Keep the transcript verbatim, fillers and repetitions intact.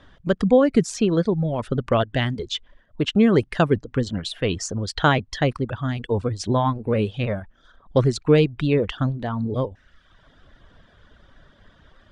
But the boy could see little more for the broad bandage, which nearly covered the prisoner's face and was tied tightly behind over his long grey hair, while his grey beard hung down low.